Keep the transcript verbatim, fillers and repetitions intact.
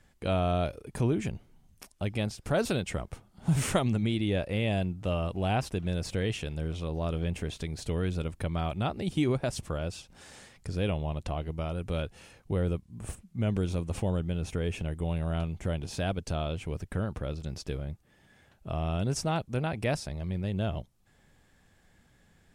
uh, collusion against President Trump from the media and the last administration. There's a lot of interesting stories that have come out, not in the U S press, because they don't want to talk about it, but where the f- members of the former administration are going around trying to sabotage what the current president's doing. Uh, and it's not, they're not guessing. I mean, they know.